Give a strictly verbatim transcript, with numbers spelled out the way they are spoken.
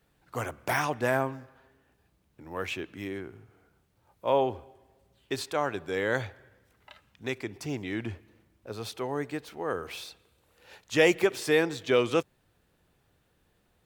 going to bow down and worship you. Oh, it started there, and it continued as the story gets worse. Jacob sends Joseph